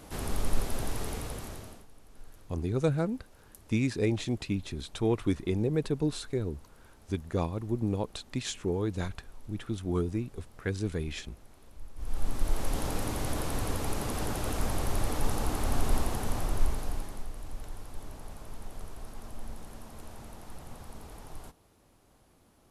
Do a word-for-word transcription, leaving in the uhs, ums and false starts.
On the other hand, these ancient teachers taught with inimitable skill that God would not destroy that which was worthy of preservation.